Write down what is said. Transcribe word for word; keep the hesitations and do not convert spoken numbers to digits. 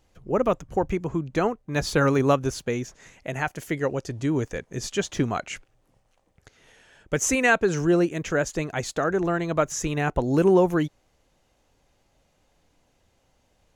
What about the poor people who don't necessarily love this space and have to figure out what to do with it? It's just too much. But C NAP is really interesting. I started learning about C NAP a little over a